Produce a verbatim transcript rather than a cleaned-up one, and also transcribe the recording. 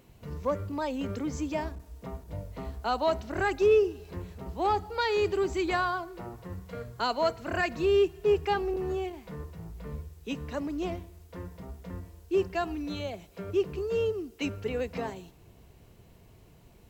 Вот мои друзья, а вот враги, вот мои друзья, а вот враги и ко мне, и ко мне, и ко мне, и к ним ты привыкай.